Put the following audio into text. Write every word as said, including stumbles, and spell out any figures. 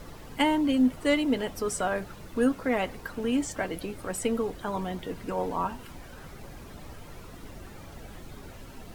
And in thirty minutes or so, we'll create a clear strategy for a single element of your life